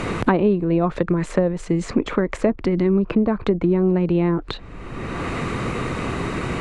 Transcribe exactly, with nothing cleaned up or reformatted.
I eagerly offered my services, which were accepted, and we conducted the young lady out.